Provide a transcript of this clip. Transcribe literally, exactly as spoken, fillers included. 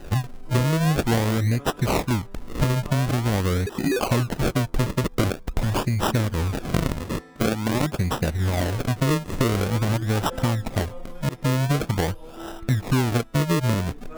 The moment Laura next to sleep turned from Dolores, consciously pushed the best passing shadows. But nothing at all observed further about this contact, was invisible, and feel that every minute